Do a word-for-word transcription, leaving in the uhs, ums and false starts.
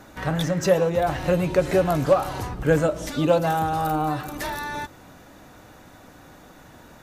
가능성 제로야. 그러니까 그만 봐. 그래서 일어나.